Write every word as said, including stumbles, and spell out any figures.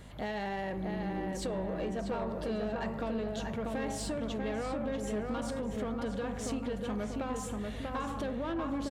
Um, so it's about uh, a college professor, Julia Roberts, that must confront a dark secret from her past after one of her